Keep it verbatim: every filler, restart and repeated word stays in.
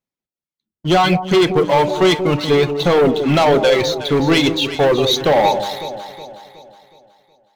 Young people are frequently told nowadays to reach for the stars.